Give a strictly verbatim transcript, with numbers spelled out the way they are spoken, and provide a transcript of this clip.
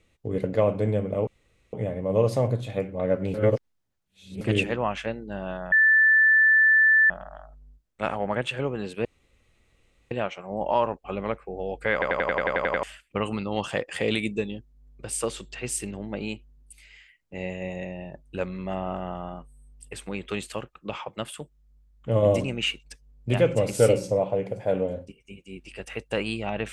ويرجعوا الدنيا من اول. يعني الموضوع بس ما كانش حلو، ما عجبنيش. جرب ما كانش كتير. حلو عشان آه، لا هو ما كانش حلو بالنسبه لي عشان هو اقرب، خلي بالك هو واقعي برغم ان هو خي- خيالي جدا يعني. بس اقصد تحس ان هم ايه، آه لما اسمه ايه توني ستارك ضحى بنفسه الدنيا اه، مشيت. دي يعني كانت تحس مؤثرة ان الصراحة، دي كانت حلوة يعني. دي دي دي, دي كانت حته ايه، عارف